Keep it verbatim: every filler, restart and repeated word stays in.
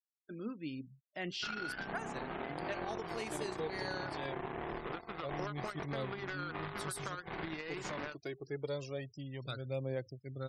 the movie, and she was present at all the places where... Tutaj po tej branży I T opowiadamy, jak to w tej branży